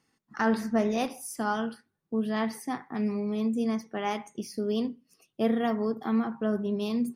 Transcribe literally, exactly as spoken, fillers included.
Els ballets sols usar-se en moments inesperats i sovint és rebut amb aplaudiments